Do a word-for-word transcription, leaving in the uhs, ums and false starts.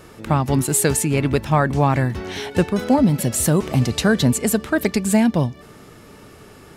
Problems associated with hard water. The performance of soap and detergents is a perfect example.